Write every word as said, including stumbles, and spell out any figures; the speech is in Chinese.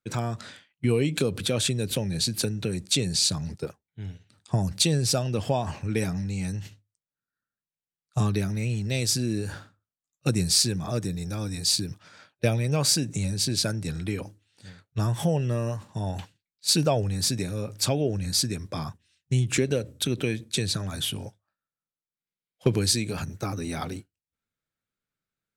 它有一个比较新的重点是针对建商的。嗯，哦，建商的话两年啊，两年以内是 二点四 嘛 ，二点零 到 二点四 嘛，两年到四年是 三点六， 然后呢哦四到五年 四点二， 超过五年 四点八， 你觉得这个对建商来说会不会是一个很大的压力？